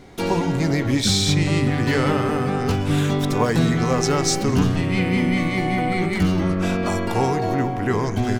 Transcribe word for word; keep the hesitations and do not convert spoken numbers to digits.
Полнены бессилья, в твои глаза струил огонь влюбленных